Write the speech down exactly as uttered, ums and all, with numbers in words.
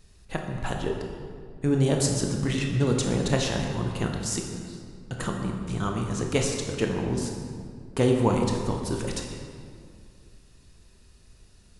Captain Paget, who in the absence of the British military attaché on account of sickness, accompanied the army as a guest of generals, gave way to thoughts of etiquette.